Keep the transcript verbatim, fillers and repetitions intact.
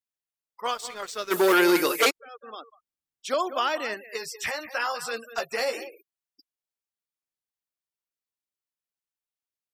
crossing our southern border illegally. eight thousand a month. Joe Biden is ten thousand a day.